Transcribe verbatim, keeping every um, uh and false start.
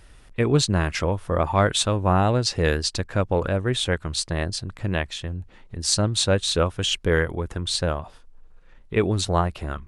It was natural for a heart so vile as his to couple every circumstance and connection in some such selfish spirit with himself. It was like him.